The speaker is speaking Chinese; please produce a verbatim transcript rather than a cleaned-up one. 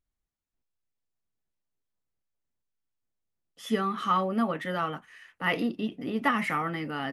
行，好，那我知道了，把一一一大勺儿那个